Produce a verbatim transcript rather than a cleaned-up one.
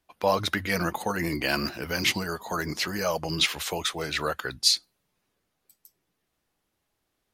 Boggs began recording again, eventually recording three albums for Folkways Records.